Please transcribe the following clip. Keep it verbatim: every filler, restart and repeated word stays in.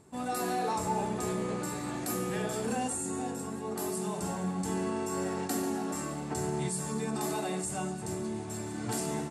El amor, el respeto por los dos, discutiendo a cada instante.